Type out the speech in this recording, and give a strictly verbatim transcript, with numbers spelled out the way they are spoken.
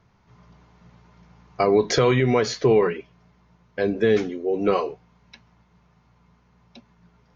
I will tell you my story, and then you will know.